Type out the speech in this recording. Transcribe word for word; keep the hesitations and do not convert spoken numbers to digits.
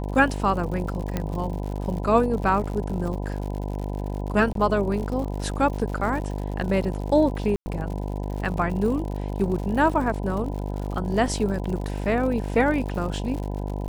Grandfather Winkle came home from going about with the milk. Grandmother Winkle scrubbed the cart and made it all clean again, and by noon you would never have known, unless you had looked very, very closely,